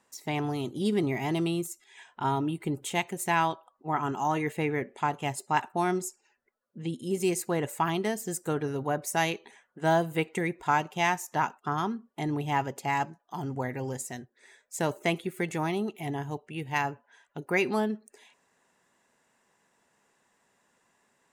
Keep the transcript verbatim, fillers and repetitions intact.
family, and even your enemies. Um, you can check us out. We're on all your favorite podcast platforms. The easiest way to find us is go to the website, the victory podcast dot com, and we have a tab on where to listen. So thank you for joining, and I hope you have a great one.